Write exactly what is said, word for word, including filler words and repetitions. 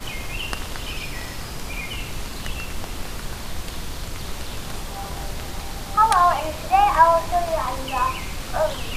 Hello, and today I will show you how to draw